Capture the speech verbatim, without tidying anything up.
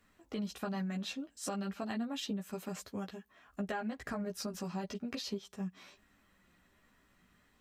die nicht von einem Menschen, sondern von einer Maschine verfasst wurde. Und damit kommen wir zu unserer heutigen Geschichte.